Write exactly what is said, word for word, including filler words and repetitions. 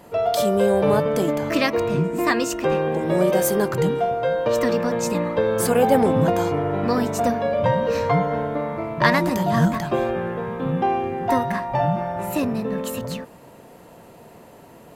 君を待っていた。暗くて寂しくて思い出せなくても一人ぼっちでもそれでもまたもう一度あなたに会うためどうか千年の奇跡を。